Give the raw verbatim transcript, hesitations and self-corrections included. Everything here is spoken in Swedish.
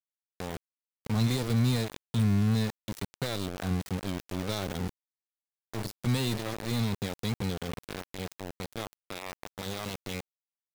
Man lever mer inne i sig själv än som ute i världen. Och för mig det är någonting jag tänker nu. Det är så att man gör någonting